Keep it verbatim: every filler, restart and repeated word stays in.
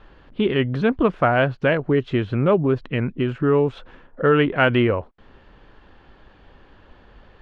He exemplifies that which is noblest in Israel's early ideal.